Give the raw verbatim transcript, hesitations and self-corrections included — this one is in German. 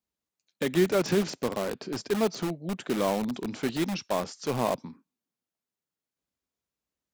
Er gilt als hilfsbereit, ist immerzu gut gelaunt und für jeden Spaß zu haben.